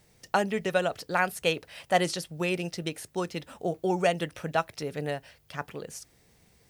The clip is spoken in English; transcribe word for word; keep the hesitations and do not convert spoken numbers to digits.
underdeveloped landscape that is just waiting to be exploited or, or rendered productive in a capitalist